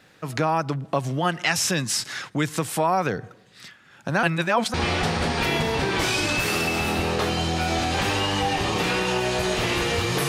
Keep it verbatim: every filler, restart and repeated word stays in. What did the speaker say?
of God, of one essence with the Father. And that, and that was